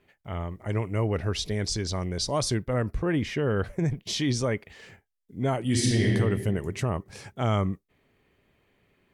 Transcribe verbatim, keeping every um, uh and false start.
Um, I don't know what her stance is on this lawsuit, but I'm pretty sure that she's like not used to being a co-defendant with Trump. Um,